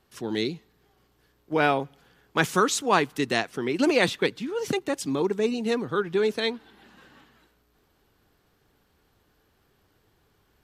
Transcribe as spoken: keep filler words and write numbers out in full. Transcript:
for me. Well, my first wife did that for me. Let me ask you a question. Do you really think that's motivating him or her to do anything?